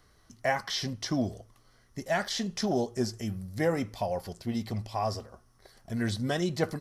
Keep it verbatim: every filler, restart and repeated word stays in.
Action Tool. The Action Tool is a very powerful three D compositor, and there's many different